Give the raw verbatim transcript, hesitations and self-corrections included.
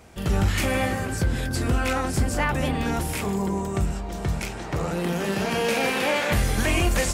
Your hands, too long since I've been a fool. Oh, yeah. Leave this